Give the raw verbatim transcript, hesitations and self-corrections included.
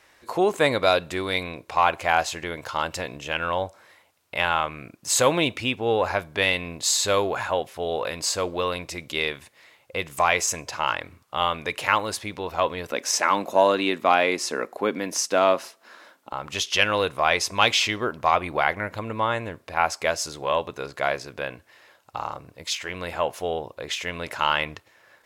The cool thing about doing podcasts or doing content in general, um, so many people have been so helpful and so willing to give advice and time. Um, the countless people have helped me with like sound quality advice or equipment stuff, um, just general advice. Mike Schubert and Bobby Wagner come to mind. They're past guests as well, but those guys have been um, extremely helpful, extremely kind.